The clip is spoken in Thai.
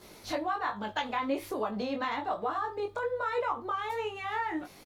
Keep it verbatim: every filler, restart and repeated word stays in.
ฉันว่าแบบเหมือนแต่งงานในสวนดีไหมแบบว่ามีต้นไม้ดอกไม้อะไรเงี้ย